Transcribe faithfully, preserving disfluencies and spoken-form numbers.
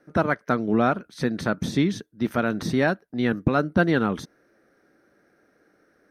Planta rectangular sense absis diferenciat ni en planta ni en alçada.